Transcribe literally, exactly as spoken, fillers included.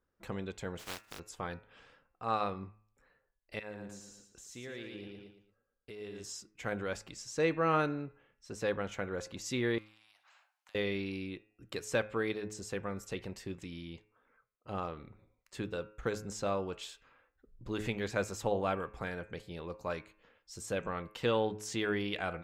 coming to terms with it. That's fine. Um, and Ciri is trying to rescue Sisebron. Sisebron's trying to rescue Ciri. They get separated. Sisebron's taken to the um, to the prison cell, which Bluefingers has this whole elaborate plan of making it look like Sisebron killed Ciri out of